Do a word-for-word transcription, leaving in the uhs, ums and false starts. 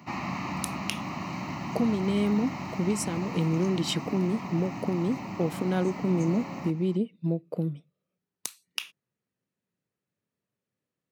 kkumi n'emu kubisamu emirundi kikumi mu kkumi ofuna lukumi mu bibiri mu kkumi.